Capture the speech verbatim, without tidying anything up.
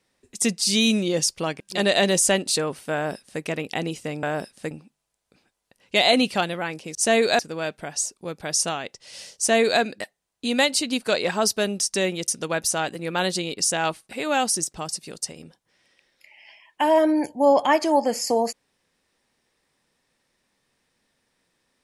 It's a genius plugin and an essential for, for getting anything, uh, for, yeah, any kind of ranking. So uh, to the WordPress WordPress site. So um, you mentioned you've got your husband doing it to the website, then you're managing it yourself. Who else is part of your team? Um, well, I do all the source